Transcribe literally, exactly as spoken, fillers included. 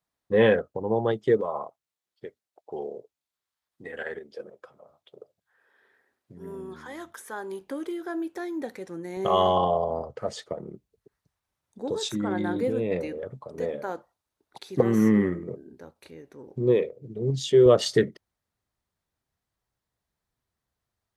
ねえ、このままいけば、結構狙えるんじゃないかなと。ううん、早ん。くさ、二刀流が見たいんだけどね。ああ、確かに。今ごがつから投年げるって言っね、やるかね。てた気うがするんんだけど。うん。ね、練習はして